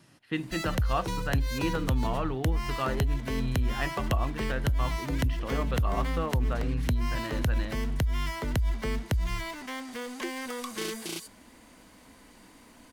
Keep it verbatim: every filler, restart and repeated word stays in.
Ich finde es auch krass, dass eigentlich jeder Normalo, sogar irgendwie einfacher Angestellter, braucht irgendwie einen Steuerberater, um da irgendwie seine, seine